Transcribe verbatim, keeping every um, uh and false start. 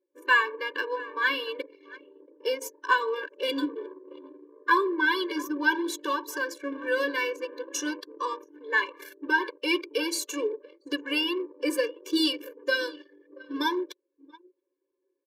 fact that our mind is our enemy. Our mind is the one who stops us from realizing the truth of life. But it is true. The brain is a thief. The monkey